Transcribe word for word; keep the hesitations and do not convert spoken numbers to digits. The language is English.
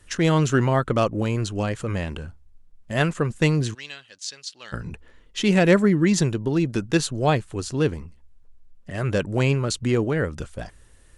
Trion's remark about Wayne's wife Amanda. And from things Rena had since learned, she had every reason to believe that this wife was living, and that Wayne must be aware of the fact.